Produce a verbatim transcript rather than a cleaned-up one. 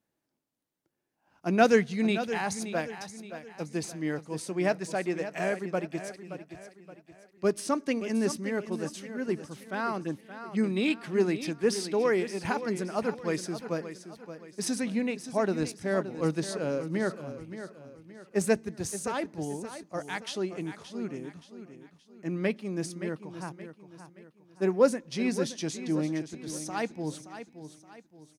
Another unique Another aspect, aspect of this miracle, so we have this idea that everybody gets to eat, but something in this miracle that's really profound and unique really to this story. It happens in other places, but this is a unique part of this parable, or this uh, miracle, is that the disciples are actually included in making this miracle happen. That it wasn't Jesus just doing it, the disciples